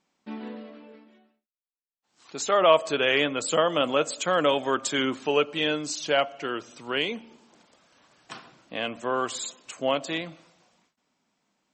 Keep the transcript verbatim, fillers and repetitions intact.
To start off today in the sermon, let's turn over to Philippians chapter three and verse twenty.